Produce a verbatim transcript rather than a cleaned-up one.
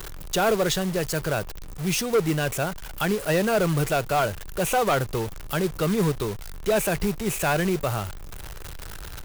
चार वर्षांच्या चक्रात विषुव दिनाचा आणि अयनारंभचा काळ कसा वाढतो आणि कमी होतो त्यासाठी ती सारणी पहा.